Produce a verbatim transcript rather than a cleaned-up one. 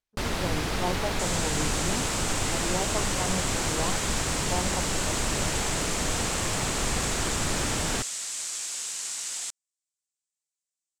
Utilitzem l'alta tecnologia, aviat els van atorgar gran reputació.